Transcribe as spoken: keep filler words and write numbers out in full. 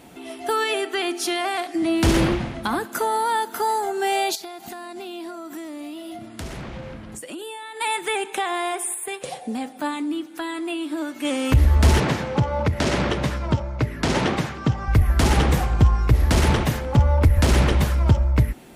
कोई बेचैनी आंखों आंखों में शैतानी हो गई, सैया ने देखा ऐसे मैं पानी पानी हो गई।